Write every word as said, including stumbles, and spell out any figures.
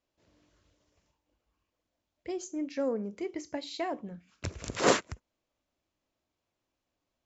песня jony ты беспощадна